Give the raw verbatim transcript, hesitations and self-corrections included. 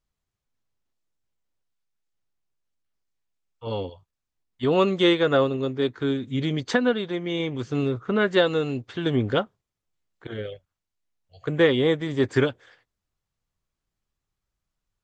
어, 용원게이가 나오는 건데 그 이름이 채널 이름이 무슨 흔하지 않은 필름인가? 그래요. 어, 근데 얘네들이 이제 드라